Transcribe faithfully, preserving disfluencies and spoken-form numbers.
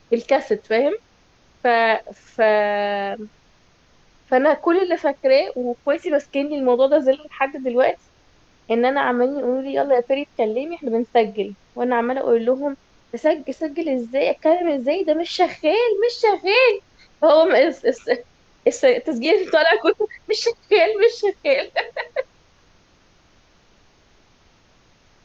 الكاسيت، فاهم؟ ف ف فانا كل اللي فاكراه واخواتي ماسكين لي الموضوع ده زي لحد دلوقتي، ان انا عمالين يقولوا لي يلا يا فريد اتكلمي احنا بنسجل، وانا عماله اقول لهم اسجل سجل ازاي، اتكلم ازاي، ده مش شغال مش شغال. فهو م- الس- الس- الس- التسجيل طالع كله مش شغال مش شغال.